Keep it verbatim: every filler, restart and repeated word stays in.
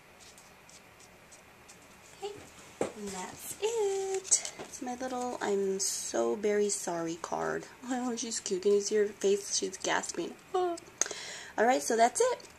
Okay, and that's it. It's my little I'm so very sorry card. Oh, she's cute. Can you see her face? She's gasping. Oh. Alright, so that's it.